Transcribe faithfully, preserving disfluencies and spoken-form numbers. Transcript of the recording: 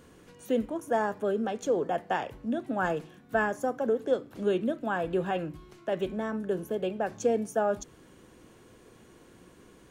xuyên quốc gia với máy chủ đặt tại nước ngoài và do các đối tượng người nước ngoài điều hành. Tại Việt Nam, đường dây đánh bạc trên do